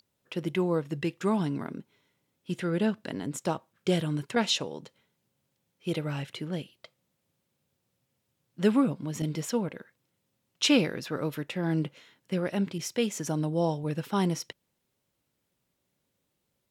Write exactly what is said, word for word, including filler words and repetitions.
to the door of the big drawing room. He threw it open and stopped dead on the threshold. He had arrived too late. The room was in disorder. Chairs were overturned. There were empty spaces on the wall where the finest